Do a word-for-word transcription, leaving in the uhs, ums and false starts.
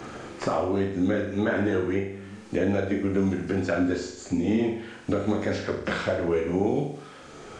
تعويض معنوي، لان غادي يقول لهم البنت عندها ست سنين دونك ما كانش كتدخل والو.